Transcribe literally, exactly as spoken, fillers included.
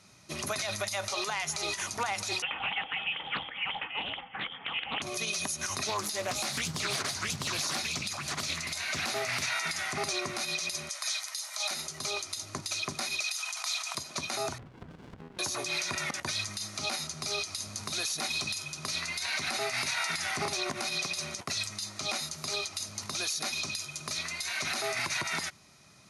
Forever, everlasting, blasting these words that I speak to, speak to, speak Listen, listen, listen.